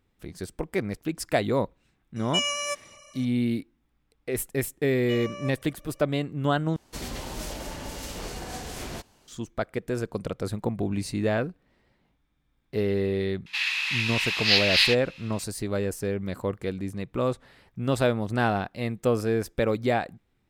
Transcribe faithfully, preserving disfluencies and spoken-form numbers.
Netflix, es porque Netflix cayó, ¿no? Y es, es, eh, Netflix pues también no anunció sus paquetes de contratación con publicidad. Eh, no sé cómo vaya a ser, no sé si vaya a ser mejor que el Disney Plus, no sabemos nada. Entonces, pero ya